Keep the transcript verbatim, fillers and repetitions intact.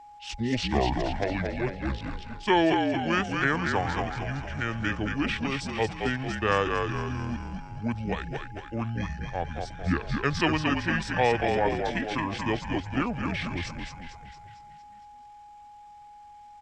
School starts Hollywood. So with Amazon, you can make a wish list of things that you would like or need, obviously. Yes. And so in the case of a lot of teachers, they'll put their wish list